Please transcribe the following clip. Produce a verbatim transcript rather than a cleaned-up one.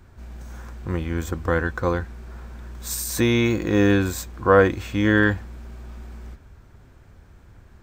Let me use a brighter color. C is right here.